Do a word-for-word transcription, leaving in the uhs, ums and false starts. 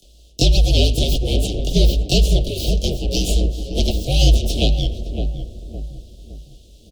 Everything I document including extra protective information like a fire detection.